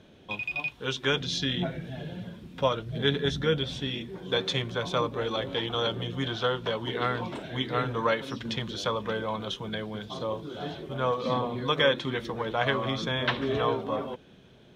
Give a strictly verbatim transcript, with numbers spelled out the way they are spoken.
It's good to see, pardon me, it's good to see that teams that celebrate like that, you know, that means we deserve that. We earned, we earned the right for teams to celebrate on us when they win. So, you know, um, look at it two different ways. I hear what he's saying, you know, but